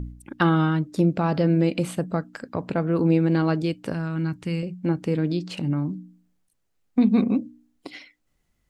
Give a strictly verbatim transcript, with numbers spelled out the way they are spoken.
A tím pádem my i se pak opravdu umíme naladit na ty, na ty rodiče, no.